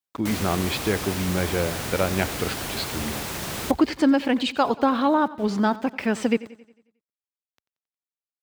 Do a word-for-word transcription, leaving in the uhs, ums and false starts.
znám ještě jako víme, že teda nějak trošku český víme. Pokud chceme Františka Otáhala poznat, tak se vy...